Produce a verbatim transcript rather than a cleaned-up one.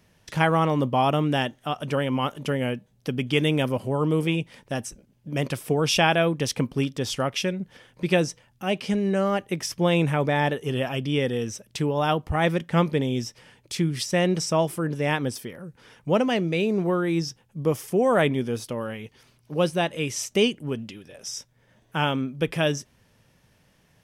Chiron on the bottom that uh, during a mon- during a the beginning of a horror movie that's meant to foreshadow just complete destruction, because I cannot explain how bad an idea it is to allow private companies to send sulfur into the atmosphere. One of my main worries before I knew this story was that a state would do this, um, because